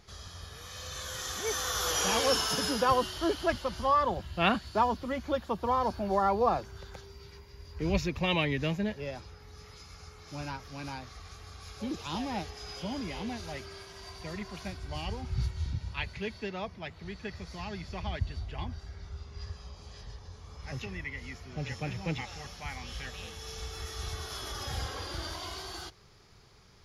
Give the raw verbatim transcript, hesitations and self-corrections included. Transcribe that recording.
That was, that was three clicks of throttle. Huh? That was three clicks of throttle from where I was. It wants to climb on you, doesn't it? Yeah. When I, when I, dude, I'm at, Tony, I'm at like thirty percent throttle. I clicked it up, like three clicks of throttle. You saw how I just jumped? I still need to get used to this. Punch it, punch it, punch it. My fourth flight on this airplane.